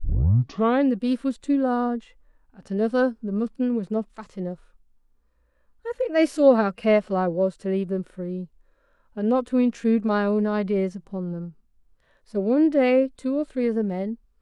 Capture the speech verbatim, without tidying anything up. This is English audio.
At a time the beef was too large, at another the mutton was not fat enough. I think they saw how careful I was to leave them free, and not to intrude my own ideas upon them. So one day two or three of the men,